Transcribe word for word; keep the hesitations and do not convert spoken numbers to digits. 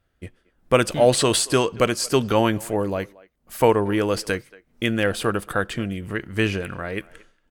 but it's also still, but it's still going for like photorealistic in their sort of cartoony v- vision, right?